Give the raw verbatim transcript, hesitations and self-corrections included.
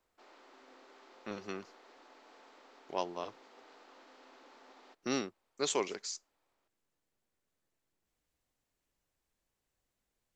Hı hı. Vallahi. Hı. Ne soracaksın?